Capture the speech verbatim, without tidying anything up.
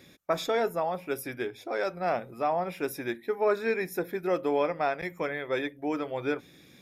و شاید زمانش رسیده، شاید نه، زمانش رسیده که واژه ریشسفید را دوباره معنی کنیم و یک بعد مدرن